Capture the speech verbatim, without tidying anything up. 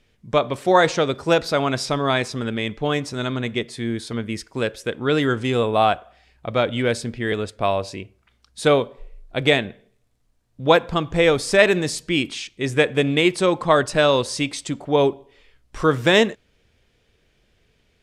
But before I show the clips, I want to summarize some of the main points, and then I'm going to get to some of these clips that really reveal a lot about U S imperialist policy. So again, what Pompeo said in this speech is that the NATO cartel seeks to, quote, prevent